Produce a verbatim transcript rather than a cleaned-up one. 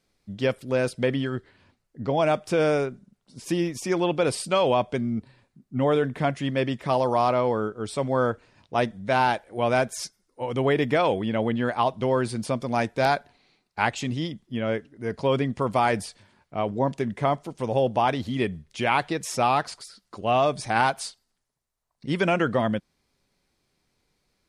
gift list. Maybe you're going up to see see a little bit of snow up in northern country, maybe Colorado or, or somewhere like that. Well, that's the way to go. You know, when you're outdoors and something like that, Action Heat, you know, the clothing provides uh, warmth and comfort for the whole body. Heated jackets, socks, gloves, hats, even undergarments.